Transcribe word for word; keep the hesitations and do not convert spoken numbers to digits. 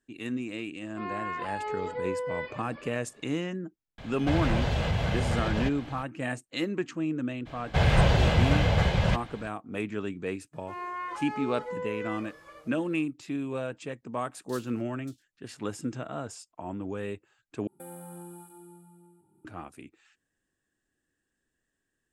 In the A M, that is Astros Baseball Podcast in the morning. This is our new podcast in between the main podcast. We talk about Major League Baseball, keep you up to date on it. No need to uh, check the box scores in the morning. Just listen to us on the way to coffee.